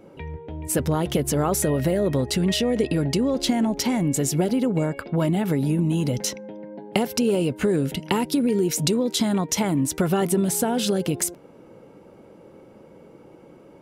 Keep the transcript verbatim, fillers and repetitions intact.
Supply kits are also available to ensure that your dual-channel TENS is ready to work whenever you need it. F D A-approved, AccuRelief's dual-channel TENS provides a massage-like experience